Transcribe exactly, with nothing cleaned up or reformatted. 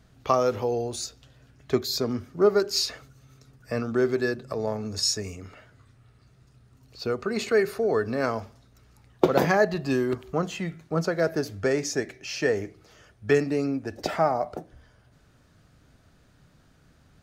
pilot holes, took some rivets and riveted along the seam. So pretty straightforward. Now, what I had to do, once you once I got this basic shape, bending the top